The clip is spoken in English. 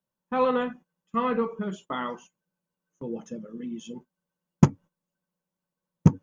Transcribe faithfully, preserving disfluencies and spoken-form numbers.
Helena tied up her spouse for whatever reason.